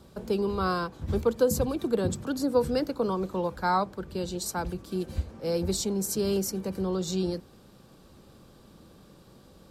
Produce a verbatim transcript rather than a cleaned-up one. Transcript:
Tem uma, uma importância muito grande para o desenvolvimento econômico local, porque a gente sabe que é, investindo em ciência, em tecnologia,